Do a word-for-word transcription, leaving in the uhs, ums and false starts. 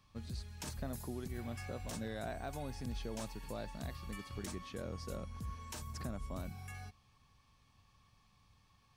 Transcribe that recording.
It's just, just kind of cool to hear my stuff on there. I, I've only seen the show once or twice, and I actually think it's a pretty good show, so it's kind of fun.